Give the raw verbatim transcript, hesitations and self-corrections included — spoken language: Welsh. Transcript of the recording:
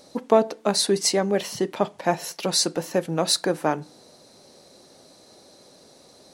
Gwybod os wyt ti am werthu popeth dros y bythefnos gyfan.